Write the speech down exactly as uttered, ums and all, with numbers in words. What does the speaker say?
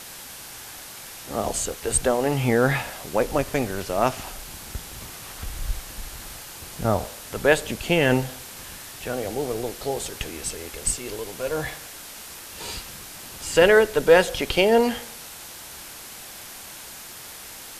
I'll set this down in here, wipe my fingers off. Now, the best you can, Johnny, I'll move it a little closer to you so you can see it a little better. Center it the best you can.